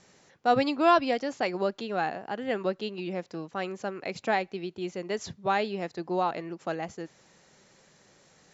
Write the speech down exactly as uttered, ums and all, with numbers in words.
But when you grow up you are just like working what other than working you have to find some extra activities and that's why you have to go out and look for lessons